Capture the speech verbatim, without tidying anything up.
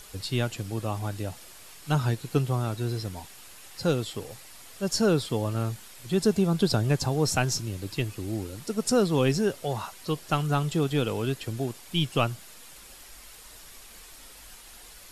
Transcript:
冷气要全部都要换掉。那还有一个更重要的就是什么？厕所。那厕所呢？我觉得这地方最少应该超过三十年的建筑物了。这个厕所也是哇，都脏脏旧旧的，我就全部地砖。